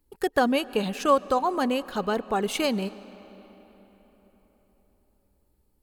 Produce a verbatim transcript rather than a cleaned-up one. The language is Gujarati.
તમે કહેશો તો મને ખબર પડશે ને.